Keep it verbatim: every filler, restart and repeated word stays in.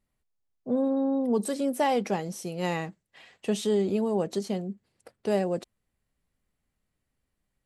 嗯，我最近在转型，哎，就是因为我之前，对，我